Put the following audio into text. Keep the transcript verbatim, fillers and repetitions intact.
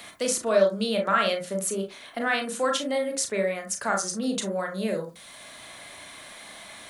They spoiled me in my infancy, and my unfortunate experience causes me to warn you.